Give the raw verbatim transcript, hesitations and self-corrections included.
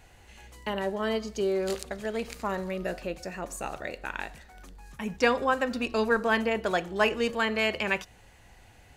And I wanted to do a really fun rainbow cake to help celebrate that. I don't want them to be over blended, but like lightly blended, and I